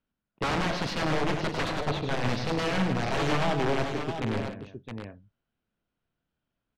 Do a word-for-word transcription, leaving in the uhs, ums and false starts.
Planak zezean mugitzeko askatasunaren izenean garraioa bideratu zutenean.